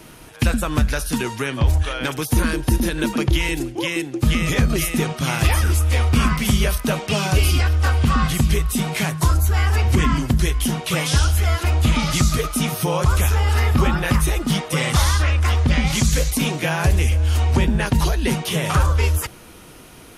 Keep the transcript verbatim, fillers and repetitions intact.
That's my glass to the rim. Okay. Now it's time to turn up again, again, again. Hear me step party, E B after party. Give petty cut when you petty cash. Give petty vodka when I take it dash. Give petty ngane when I call it cash.